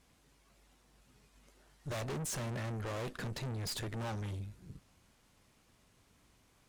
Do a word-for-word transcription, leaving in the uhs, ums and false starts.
That insane android continues to ignore me.